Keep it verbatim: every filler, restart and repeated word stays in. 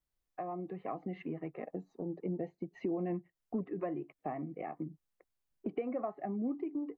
ähm, durchaus eine schwierige ist und Investitionen gut überlegt sein werden. Ich denke, was ermutigend